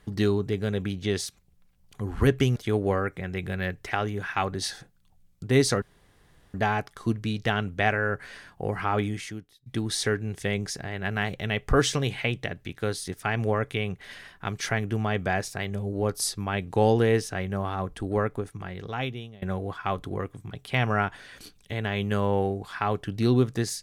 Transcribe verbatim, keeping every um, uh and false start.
do. They're going to be just ripping your work, and they're going to tell you how this this or that could be done better, or how you should do certain things. And, and I and I personally hate that, because if I'm working, I'm trying to do my best. I know what's my goal is. I know how to work with my lighting. I know how to work with my camera, and I know how to deal with this